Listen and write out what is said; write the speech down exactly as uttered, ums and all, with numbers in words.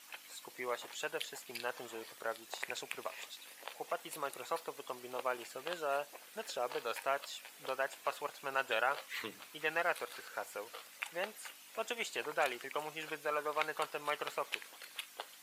skupiła się przede wszystkim na tym, żeby poprawić naszą prywatność. Chłopaki z Microsoftu wykombinowali sobie, że no, trzeba by dostać, dodać password managera i generator tych haseł. Więc oczywiście dodali, tylko musisz być zalogowany kontem Microsoftu.